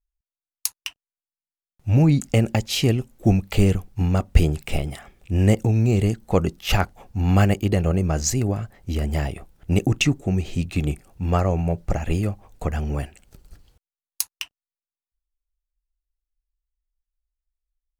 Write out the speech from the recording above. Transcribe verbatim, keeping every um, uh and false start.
Moi en achiel kuom ker ma piny Kenya. Ne ong'ere kod chak mane idendo ni maziwa ya Nyayo. Ne otiyo kuom higni maromo prariyo kod ang'wen.